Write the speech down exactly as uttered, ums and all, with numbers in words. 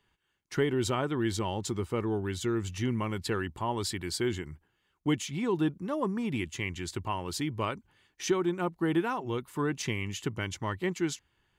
Traders eyed the results of the Federal Reserve's June monetary policy decision, which yielded no immediate changes to policy but showed an upgraded outlook for a change to benchmark interest